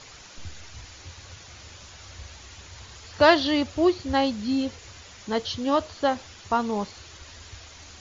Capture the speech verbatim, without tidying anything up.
Скажи, пусть найди, начнется понос.